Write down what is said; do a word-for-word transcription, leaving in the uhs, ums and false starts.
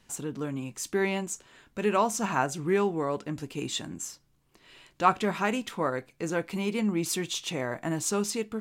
multifaceted learning experience, but it also has real-world implications. Doctor Heidi Twork is our Canadian Research Chair and Associate